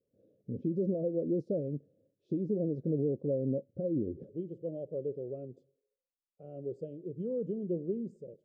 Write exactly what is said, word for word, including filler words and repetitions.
And if she doesn't like what you're saying, she's the one that's going to walk away and not pay you. We just went off our little rant, and we're saying if you're doing the reset